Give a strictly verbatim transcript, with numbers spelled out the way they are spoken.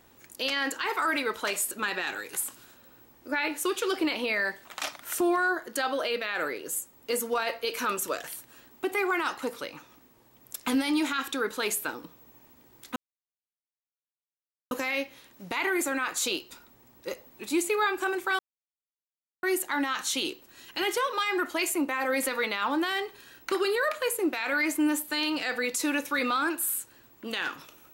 And I've already replaced my batteries. Okay, so what you're looking at here, four double A batteries is what it comes with. But they run out quickly. And then you have to replace them. Okay, batteries are not cheap. Do you see where I'm coming from? Batteries are not cheap. And I don't mind replacing batteries every now and then, but when you're replacing batteries in this thing every two to three months, no.